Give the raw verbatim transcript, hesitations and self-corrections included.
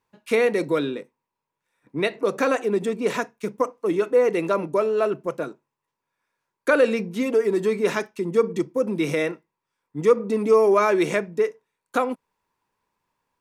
hakkede golle. Neɗɗo kala ina jogi hakke poɗɗo yoɓede ngam gollal potal. Kala liggiɗo ina jogi hakke jobdi poddi hen. Jobdi ndi o wawi hebde kanko